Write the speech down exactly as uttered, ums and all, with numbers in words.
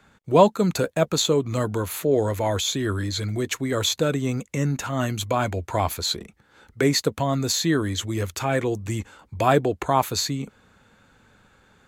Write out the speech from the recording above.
Welcome to episode number four of our series in which we are studying End Times Bible Prophecy, based upon the series we have titled The Bible Prophecy.